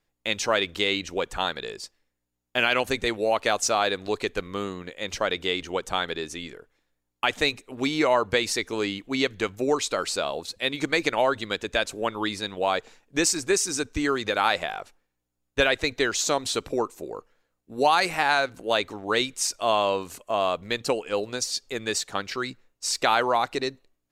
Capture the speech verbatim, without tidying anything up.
and try to gauge what time it is. And I don't think they walk outside and look at the moon and try to gauge what time it is either. I think we are basically, we have divorced ourselves, and you can make an argument that that's one reason why. This is this is a theory that I have that I think there's some support for. Why have like rates of uh, mental illness in this country skyrocketed?